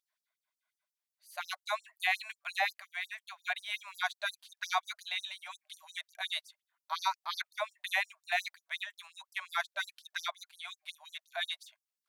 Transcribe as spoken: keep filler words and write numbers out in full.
सातम डैन black belt वरीय master खिताबक लेल योग्य होइत अछि आ आठम डैन ब्लैक बेल्ट मुख्य मास्टर खिताबक योग्य होइत अछि।